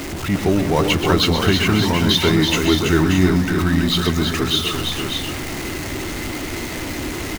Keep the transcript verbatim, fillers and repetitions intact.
People watch a presentation on stage with varying degrees of interest.